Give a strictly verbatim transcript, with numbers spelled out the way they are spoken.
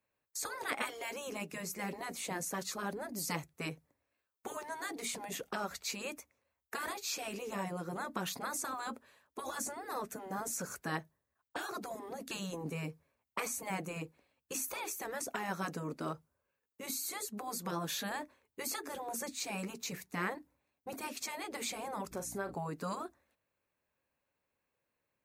Sonra əlləri ilə gözlərinə düşən saçlarını düzəltdi. Boynuna düşmüş ağ çit, qara çiçəkli yaylığını başına salıb boğazının altından sıxdı. Ağ donunu geyindi, əsnədi, istər-istəməz ayağa durdu. Üssüz boz balışı, üzü qırmızı çiçəkli çiftdən mitəkçəni döşəyin ortasına qoydu